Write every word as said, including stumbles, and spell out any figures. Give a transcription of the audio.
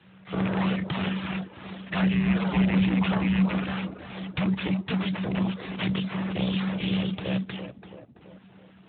Complete the ritual and be